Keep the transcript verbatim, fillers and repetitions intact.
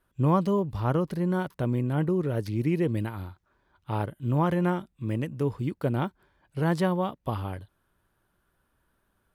ᱱᱚᱣᱟ ᱫᱚ ᱵᱷᱟᱨᱚᱛ ᱨᱮᱱᱟᱜ ᱛᱟᱢᱤᱞᱱᱟᱲᱩ ᱨᱟᱡᱽᱜᱤᱨᱤ ᱨᱮ ᱢᱮᱱᱟᱜᱼᱟ ᱟᱨ ᱱᱚᱣᱟ ᱨᱮᱱᱟᱜ ᱢᱮᱱᱮᱫ ᱫᱚ ᱦᱩᱭᱩᱜ ᱠᱟᱱᱟ ᱨᱟᱡᱟᱣᱟᱜ ᱯᱟᱦᱟᱲ ᱾